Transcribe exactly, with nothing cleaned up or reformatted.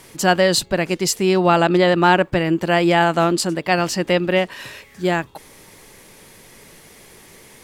Jades per aquest estiu a l'Ametlla de Mar per entrar ja doncs, de cara al setembre ja